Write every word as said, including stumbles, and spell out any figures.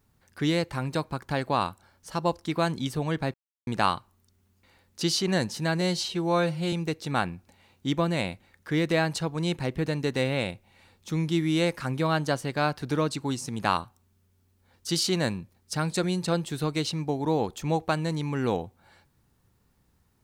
그의 당적 박탈과 사법기관 이송을 발표했습니다. 지 씨는 지난해 시월 해임됐지만 이번에 그에 대한 처분이 발표된 데 대해 중기위의 강경한 자세가 두드러지고 있습니다. 지 씨는 장쩌민 전 주석의 신복으로 주목받는 인물로